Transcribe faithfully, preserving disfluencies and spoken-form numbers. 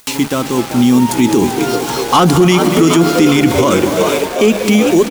শীতাতপ নিয়ন্ত্রিত আধুনিক প্রযুক্তি নির্ভর একটি